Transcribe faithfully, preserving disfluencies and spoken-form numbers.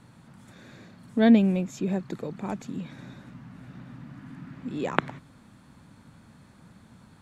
Running makes you have to go potty. Yeah.